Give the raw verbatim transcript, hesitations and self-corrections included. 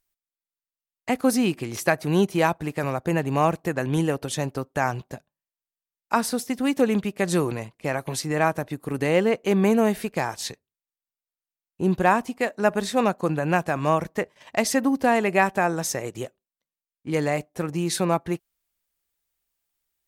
È così che gli Stati Uniti applicano la pena di morte dal milleottocentottanta. Ha sostituito l'impiccagione, che era considerata più crudele e meno efficace. In pratica, la persona condannata a morte è seduta e legata alla sedia. Gli elettrodi sono applicati